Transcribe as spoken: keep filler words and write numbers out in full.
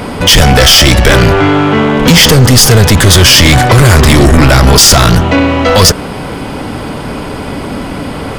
Csendességben. Isten tiszteleti közösség a rádió hullámhosszán. Az